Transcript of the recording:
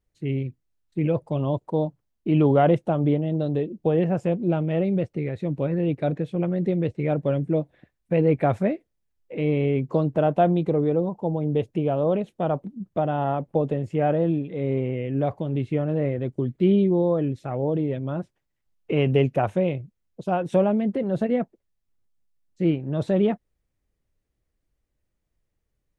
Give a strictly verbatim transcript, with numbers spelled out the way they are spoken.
Sí, sí los conozco y lugares también en donde puedes hacer la mera investigación, puedes dedicarte solamente a investigar. Por ejemplo, Fede Café eh, contrata microbiólogos como investigadores para, para potenciar el, eh, las condiciones de, de cultivo, el sabor y demás eh, del café. O sea, solamente no sería, sí, no sería